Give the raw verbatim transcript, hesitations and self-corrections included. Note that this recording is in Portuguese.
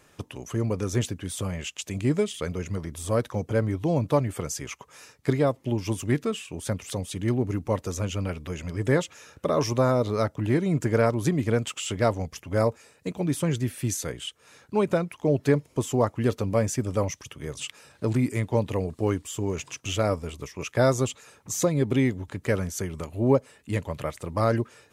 Foi uma das instituições distinguidas, em dois mil e dezoito, com o prémio Dom António Francisco. Criado pelos jesuítas, o Centro São Cirilo abriu portas em janeiro de dois mil e dez para ajudar a acolher e integrar os imigrantes que chegavam a Portugal em condições difíceis. No entanto, com o tempo, passou a acolher também cidadãos portugueses. Ali encontram apoio pessoas despejadas das suas casas, sem abrigo que querem sair da rua e encontrar trabalho,